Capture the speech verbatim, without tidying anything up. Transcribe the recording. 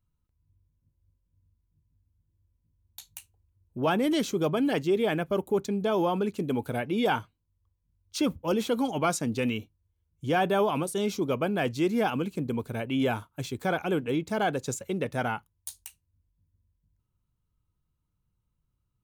Wane ne shugaban Najeriya na farko tun dawowa mulkin dimokuraɗiyya? Chief Olusegun Obasanjo ne. Ya dawo a matsayin shugaban Najeriya a mulkin dimokuraɗiyya a shekarar alif ɗari tara da casa'in da tara.